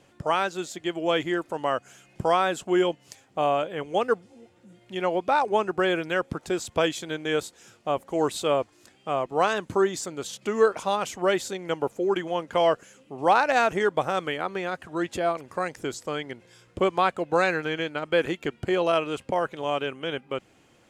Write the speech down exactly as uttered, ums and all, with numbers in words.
prizes to give away here from our prize wheel. Uh, and Wonder, you know, about Wonder Bread and their participation in this, of course, uh, uh, Ryan Preece and the Stewart Haas Racing number forty-one car right out here behind me. I mean, I could reach out and crank this thing and put Michael Brannon in it, and I bet he could peel out of this parking lot in a minute. But